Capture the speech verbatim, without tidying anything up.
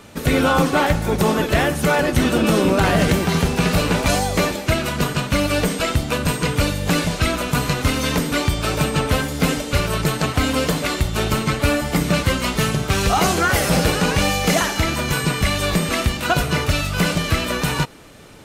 Feel alright, we're gonna dance right into the moonlight.